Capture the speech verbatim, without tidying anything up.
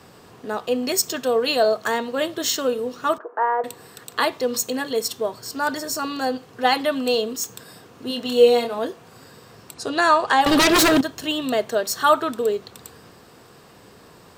Now in this tutorial I am going to show you how to add items in a list box. Now this is some uh, random names, V B A and all. So now I am going to show you the three methods how to do it.